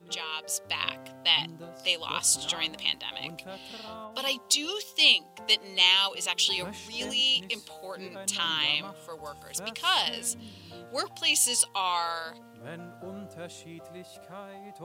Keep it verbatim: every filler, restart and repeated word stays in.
jobs back that they lost during the pandemic. But I do think that now is actually a really important time for workers because workplaces are